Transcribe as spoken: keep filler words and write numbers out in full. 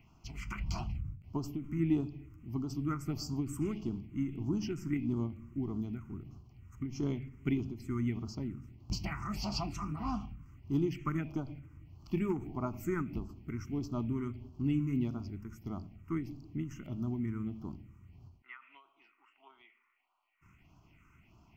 поступили в государства с высоким и выше среднего уровня доходов, включая прежде всего Евросоюз. И лишь порядка трех процентов пришлось на долю наименее развитых стран, то есть меньше одного миллиона тонн.